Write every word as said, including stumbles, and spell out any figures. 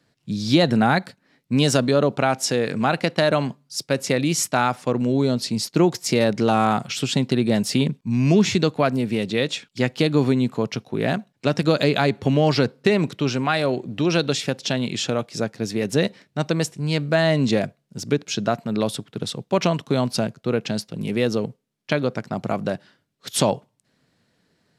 Jednak nie zabiorą pracy marketerom. Specjalista, formułując instrukcje dla sztucznej inteligencji, musi dokładnie wiedzieć, jakiego wyniku oczekuje. Dlatego A I pomoże tym, którzy mają duże doświadczenie i szeroki zakres wiedzy, natomiast nie będzie zbyt przydatne dla osób, które są początkujące, które często nie wiedzą, czego tak naprawdę chcą.